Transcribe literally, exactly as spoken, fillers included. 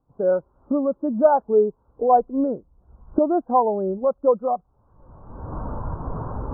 there who looks exactly like me. So this Halloween, let's go drop